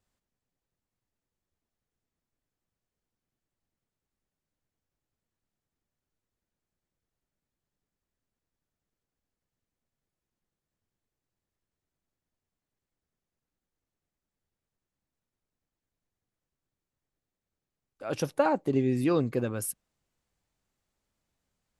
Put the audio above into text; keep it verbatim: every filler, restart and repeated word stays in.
شفتها على التلفزيون كده بس.